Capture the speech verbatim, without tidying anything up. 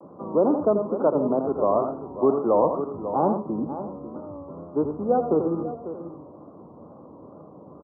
When it comes to cutting metal bars, wood blocks and sheets, the C R thirty